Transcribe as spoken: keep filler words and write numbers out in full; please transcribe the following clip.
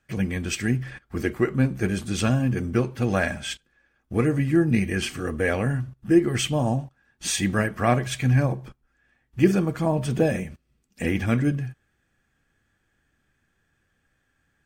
industry with equipment that is designed and built to last. Whatever your need is for a baler, big or small, Sebright Products can help. Give them a call today, eight hundred